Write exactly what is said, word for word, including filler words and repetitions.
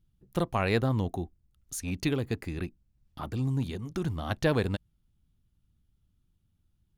എത്ര പഴയതാന്ന് നോക്കൂ, സീറ്റുകളൊക്കെ കീറി, അതിൽ നിന്ന് എന്തൊരു നാറ്റാ വരുന്നേ.